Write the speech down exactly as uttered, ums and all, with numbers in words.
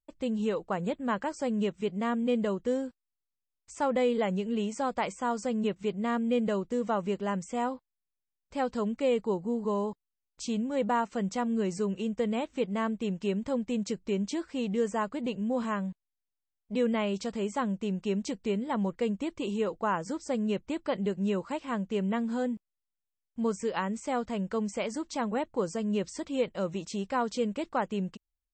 marketing hiệu quả nhất mà các doanh nghiệp Việt Nam nên đầu tư. Sau đây là những lý do tại sao doanh nghiệp Việt Nam nên đầu tư vào việc làm ét e o. Theo thống kê của Google, chín mươi ba phần trăm người dùng Internet Việt Nam tìm kiếm thông tin trực tuyến trước khi đưa ra quyết định mua hàng. Điều này cho thấy rằng tìm kiếm trực tuyến là một kênh tiếp thị hiệu quả giúp doanh nghiệp tiếp cận được nhiều khách hàng tiềm năng hơn. Một dự án ét e o thành công sẽ giúp trang web của doanh nghiệp xuất hiện ở vị trí cao trên kết quả tìm kiếm.